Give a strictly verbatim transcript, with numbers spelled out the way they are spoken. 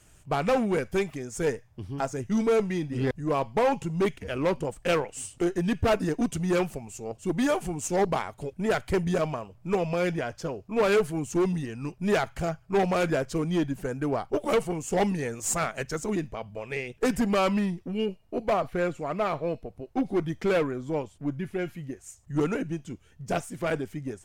But now we were thinking, say, mm-hmm. as a human being, yeah. you are bound to make a lot of errors. Nipa de utumi yam from so. So be yam from so baako. Ni aka bi ama no. No man dey achew. No yam from so mienu. Ni aka. No man dey achew ni e defend wa. Ukọ from so miensa. E chese we nipa bone. Eti mami wo oba first one na hon popo. Uko declare results with different figures. You are not able to justify the figures.